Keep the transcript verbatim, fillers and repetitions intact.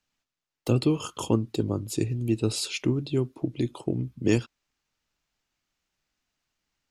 Dadurch konnte man sehen, wie das Studiopublikum mehr